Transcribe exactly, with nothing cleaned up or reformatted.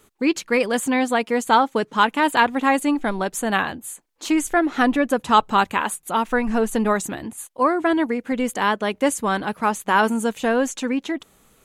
Reach great listeners like yourself with podcast advertising from Libsyn Ads. Choose from hundreds of top podcasts offering host endorsements, or run a reproduced ad like this one across thousands of shows to reach your